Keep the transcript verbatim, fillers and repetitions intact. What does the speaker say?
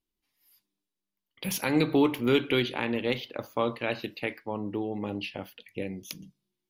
Das Angebot wird durch eine recht erfolgreiche Taekwondo-Mannschaft ergänzt.